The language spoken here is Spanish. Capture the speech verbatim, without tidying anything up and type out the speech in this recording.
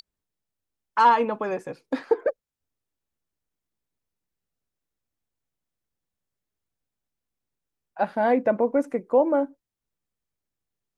Ay, no puede ser. Ajá, y tampoco es que coma.